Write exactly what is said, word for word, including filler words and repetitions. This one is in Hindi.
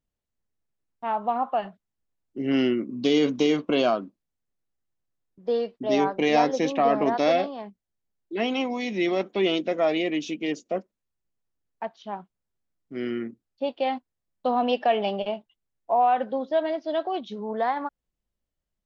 हाँ वहां पर। हम्म देव देव प्रयाग। देव देव प्रयाग यार, प्रयाग से लेकिन स्टार्ट गहरा होता तो है। नहीं है। नहीं नहीं, वही रिवर तो यहीं तक आ रही है, ऋषिकेश तक। अच्छा। हम्म। ठीक है, तो हम ये कर लेंगे। और दूसरा मैंने सुना कोई झूला है वहाँ।